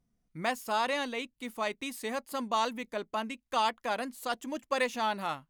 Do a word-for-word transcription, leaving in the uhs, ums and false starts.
ਮੈਂ ਸਾਰਿਆਂ ਲਈ ਕਿਫਾਇਤੀ ਸਿਹਤ ਸੰਭਾਲ ਵਿਕਲਪਾਂ ਦੀ ਘਾਟ ਕਾਰਨ ਸੱਚਮੁੱਚ ਪਰੇਸ਼ਾਨ ਹਾਂ।